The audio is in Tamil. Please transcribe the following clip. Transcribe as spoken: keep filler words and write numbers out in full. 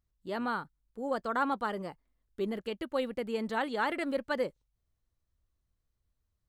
ஏம்மா, பூவ தொடாம பாருங்க. பின்னர் கெட்டுப் போய்விட்டது என்றால் யாரிடம் விற்பது?